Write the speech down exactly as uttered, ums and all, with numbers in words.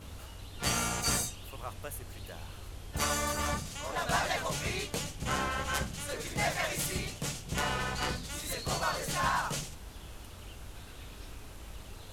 Faudra repasser plus tard. On n'a pas bien compris ce qu'il venait faire ici. Si c'est pour voir les stars.